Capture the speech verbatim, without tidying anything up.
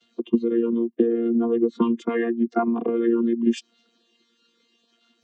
to z rejonu Nowego Sącza, jak i tam rejony bliższe.